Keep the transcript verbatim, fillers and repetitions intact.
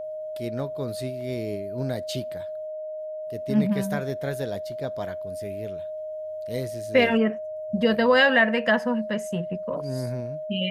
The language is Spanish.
que no consigue una chica, que tiene uh-huh. que estar detrás de la chica para conseguirla. Ese es Pero el... yo, yo te voy a hablar de casos específicos. Uh-huh.